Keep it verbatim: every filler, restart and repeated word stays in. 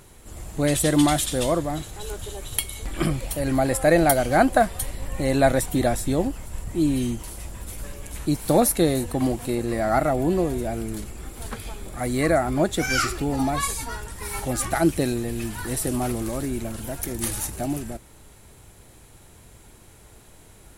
Puede ser más peor, ¿va? El malestar en la garganta, eh, la respiración y, y tos que como que le agarra a uno. Y al, ayer anoche pues estuvo más constante el, el, ese mal olor y la verdad que necesitamos...